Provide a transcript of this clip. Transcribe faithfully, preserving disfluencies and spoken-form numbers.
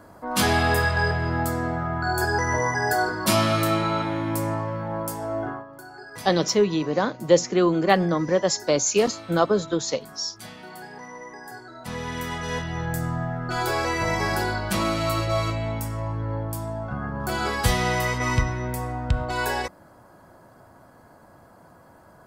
En el seu llibre descriu un gran nombre d'espècies noves d'ocells.